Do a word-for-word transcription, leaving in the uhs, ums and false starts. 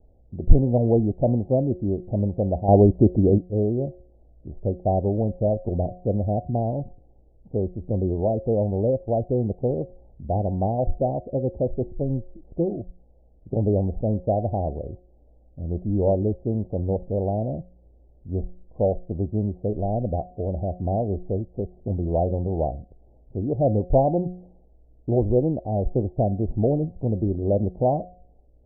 Depending on where you're coming from, if you're coming from the Highway fifty-eight area, just take five oh one south for about seven and a half miles. So it's just going to be right there on the left, right there in the curve, about a mile south of the Cluster Springs School. It's going to be on the same side of the highway. And if you are listening from North Carolina, just cross the Virginia state line about four and a half miles or so, so it's going to be right on the right. So you'll have no problem. Lord willing, our service time this morning is going to be at eleven o'clock.